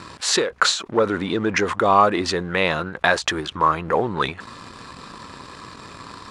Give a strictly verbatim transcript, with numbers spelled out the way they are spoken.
six. Whether the image of God is in man as to his mind only.